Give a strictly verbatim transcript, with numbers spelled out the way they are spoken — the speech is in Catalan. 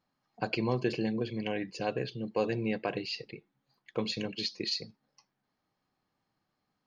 Aquí moltes llengües minoritzades no poden ni aparèixer-hi, com si no existissin.